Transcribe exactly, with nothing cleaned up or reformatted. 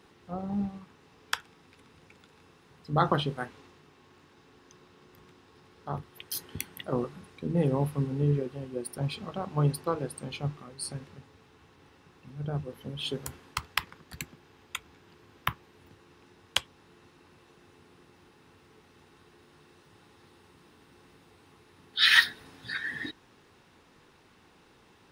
Uh, tobacco ṣe báyìí. Ah, oh, kìíní ìwọ̀n fún mi ní ìrẹ̀jẹ̀ extension. Ọ̀dà mo install extension kan recently. Ọ̀dà bó fi ń ṣe báyìí.